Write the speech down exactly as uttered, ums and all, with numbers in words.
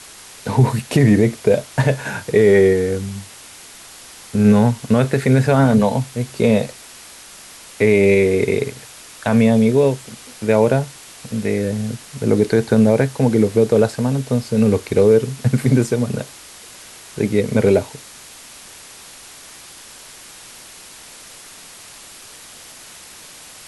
Uy, qué directa. Eh, no, no este fin de semana, no. Es que eh, a mis amigos de ahora, de, de lo que estoy estudiando ahora, es como que los veo toda la semana, entonces no los quiero ver el fin de semana. Así que me relajo.